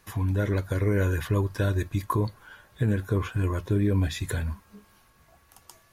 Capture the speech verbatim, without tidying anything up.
fundar la carrera de flauta de pico en el Conservatorio Mexicano.